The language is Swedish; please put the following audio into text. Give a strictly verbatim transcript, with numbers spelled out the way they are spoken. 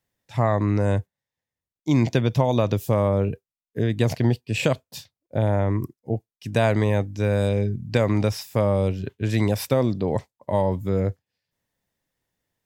han eh, inte betalade för eh, ganska mycket kött eh, och därmed eh, dömdes för ringa stöld då av, eh,